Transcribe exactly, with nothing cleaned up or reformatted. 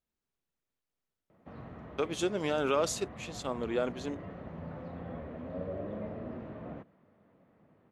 Tabii canım, yani rahatsız etmiş insanları. Yani bizim